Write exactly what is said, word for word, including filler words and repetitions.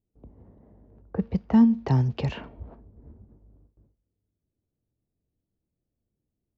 капитан танкер.